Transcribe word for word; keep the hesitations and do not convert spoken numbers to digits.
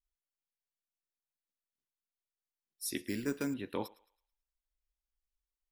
Sie bildeten jedoch